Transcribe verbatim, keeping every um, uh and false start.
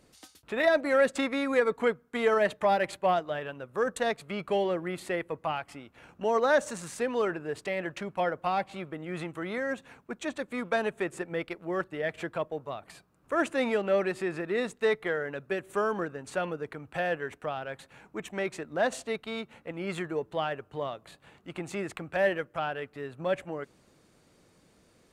Today on B R S T V, we have a quick B R S product spotlight on the Vertex V-Cola Resafe Epoxy. More or less, this is similar to the standard two-part epoxy you've been using for years, with just a few benefits that make it worth the extra couple bucks. First thing you'll notice is it is thicker and a bit firmer than some of the competitors' products, which makes it less sticky and easier to apply to plugs. You can see this competitive product is much more